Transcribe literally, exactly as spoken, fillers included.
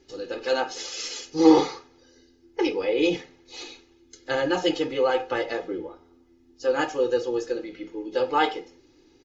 So they've done kind of... Anyway, uh, nothing can be liked by everyone. So naturally there's always going to be people who don't like it.